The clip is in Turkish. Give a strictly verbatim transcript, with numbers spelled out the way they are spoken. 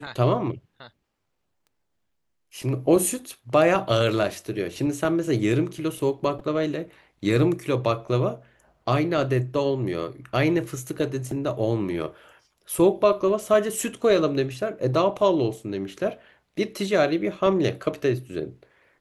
Heh, Tamam mı? heh. Şimdi o süt bayağı ağırlaştırıyor. Şimdi sen mesela yarım kilo soğuk baklava ile yarım kilo baklava aynı adette olmuyor. Aynı fıstık adetinde olmuyor. Soğuk baklava sadece süt koyalım demişler. E daha pahalı olsun demişler. Bir ticari bir hamle kapitalist düzenin.